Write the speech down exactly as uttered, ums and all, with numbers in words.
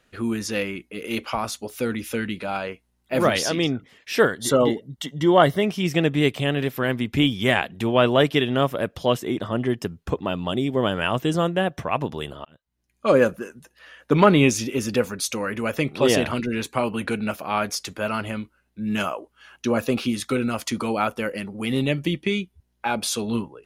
who is a a possible thirty thirty guy every right. season. I mean, sure. So do, do I think he's going to be a candidate for M V P? Yeah. Do I like it enough at plus eight hundred to put my money where my mouth is on that? Probably not. Oh, yeah. The, the money is is a different story. Do I think plus yeah. eight hundred is probably good enough odds to bet on him? No. Do I think he's good enough to go out there and win an M V P? Absolutely.